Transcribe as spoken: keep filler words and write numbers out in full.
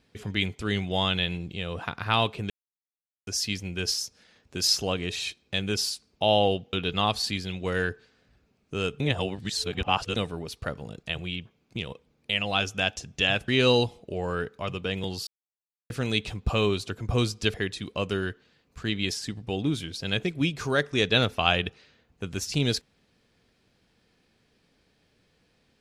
from being three and one, and you know how, how can the season this this sluggish and this all but an off season where the you know over was prevalent, and we you know analyzed that to death. Real, or are the Bengals differently composed or composed different to other previous Super Bowl losers? And I think we correctly identified that this team is